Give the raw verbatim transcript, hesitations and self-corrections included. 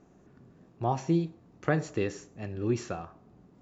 Marcy Prentice and Luisa